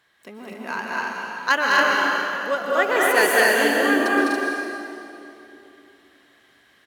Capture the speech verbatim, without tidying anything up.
Thing like that. I don't know. Well, like I said,